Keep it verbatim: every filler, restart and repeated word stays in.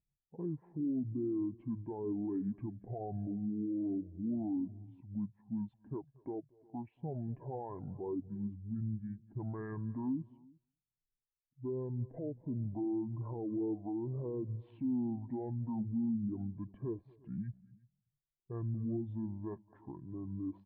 I forbear to dilate upon the war of words which was kept up for some time by these windy commanders. Van Poffenburgh, however, had served under William the Testy, and was a veteran in this